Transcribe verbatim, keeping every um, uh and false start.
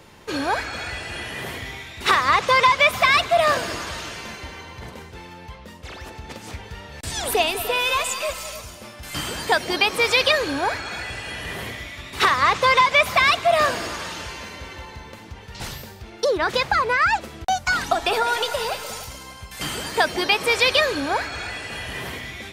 ハートラブサイクロン。先生らしく特別授業よ。ハートラブサイクロン。色気パない。お手本を見て。特別授業よ。